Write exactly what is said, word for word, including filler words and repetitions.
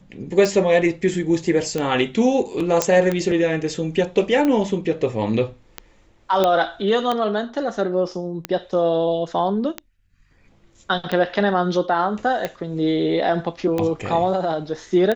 Questo magari più sui gusti personali. Tu la servi solitamente su un piatto piano o su un piatto fondo? Allora, io normalmente la servo su un piatto fondo, anche perché ne mangio tanta e quindi è un po' più Ok. comoda da gestire.